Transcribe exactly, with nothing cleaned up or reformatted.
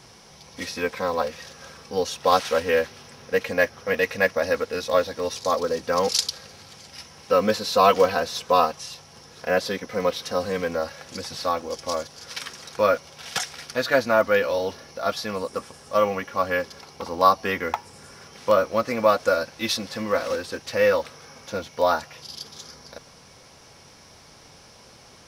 you see the kind of like little spots right here. They connect, I mean they connect right here, but there's always like a little spot where they don't. The Mississauga has spots, and that's how you can pretty much tell him and the Mississauga apart. But this guy's not very old. I've seen the other one we caught here was a lot bigger. But one thing about the Eastern Timber Rattler is their tail turns black.